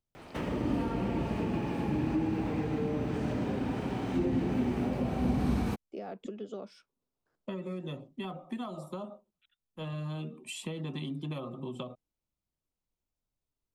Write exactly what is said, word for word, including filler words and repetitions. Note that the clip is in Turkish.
Diğer türlü zor. Öyle öyle. Ya biraz da e, şeyle de ilgili arada bu uzak